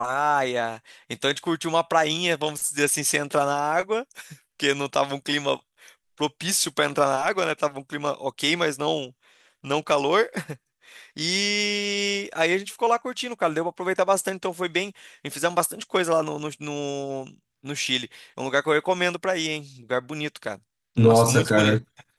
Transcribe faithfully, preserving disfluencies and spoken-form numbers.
praia. Então a gente curtiu uma prainha, vamos dizer assim, sem entrar na água, porque não tava um clima propício para entrar na água, né? Tava um clima ok, mas não não calor. E aí a gente ficou lá curtindo, cara. Deu pra aproveitar bastante, então foi bem. E fizemos bastante coisa lá no, no, no, no Chile. É um lugar que eu recomendo pra ir, hein? Lugar bonito, cara. Nossa, Nossa, muito cara, bonito.